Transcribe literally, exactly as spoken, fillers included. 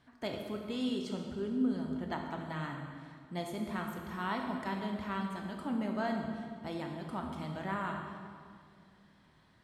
เตะฟุตตี้ชนพื้นเมืองระดับตำนานในเส้นทางสุดท้ายของการเดินทางจากนครเมลเบิร์นไปยังนครแคนเบอร์รา